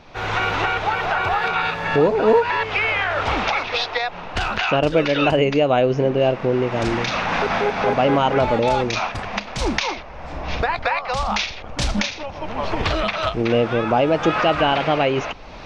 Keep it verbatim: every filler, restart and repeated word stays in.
ओ ओ sir पे डंडा दे दिया भाई उसने तो यार, खून निकाल लिया। तो भाई मारना पड़ेगा मुझे। ले फिर भाई मैं चुपचाप जा रहा था भाई।